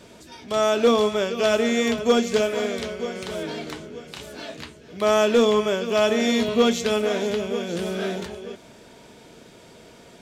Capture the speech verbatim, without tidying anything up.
معلومه غریب کشتنه، معلومه غریب کشتنه.